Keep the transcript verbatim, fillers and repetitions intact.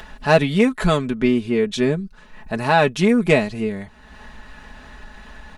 How do you come to be here, Jim? And how'd you get here?